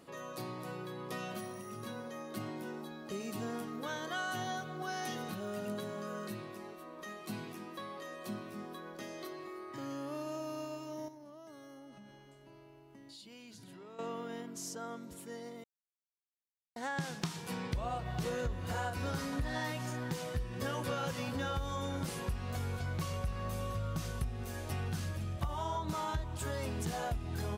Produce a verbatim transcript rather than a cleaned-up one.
Even when I'm with her, ooh, she's throwing something. What will happen next? Nobody knows. All my dreams have gone.